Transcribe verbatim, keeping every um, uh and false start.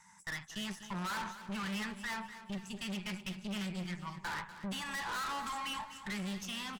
sărăcie, șomaj, violență, lipsite de perspectivele de dezvoltare. Din anul două mii optsprezece,